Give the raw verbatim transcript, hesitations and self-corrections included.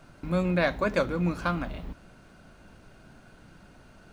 มึงแดกก๋วยเตี๋ยวด้วยมือข้างไหน